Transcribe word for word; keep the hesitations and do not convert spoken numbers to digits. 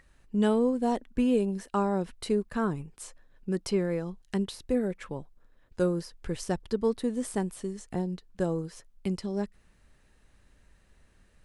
Know that beings are of two kinds, material and spiritual, those perceptible to the senses and those intellectual.